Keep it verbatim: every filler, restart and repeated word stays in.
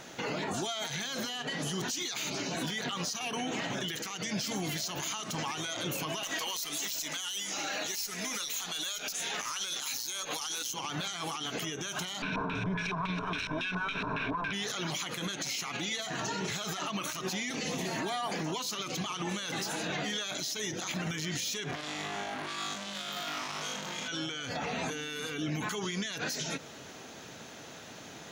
وهذا يتيح لأنصاره اللي قاعدين نشوفوا في صفحاتهم على الفضاء التواصل الاجتماعي يشنون الحملات على الأحزاب وعلى زعمائها وعلى قياداتها بالمحاكمات الشعبية. هذا أمر خطير، ووصلت معلومات إلى السيد أحمد نجيب الشاب المكونات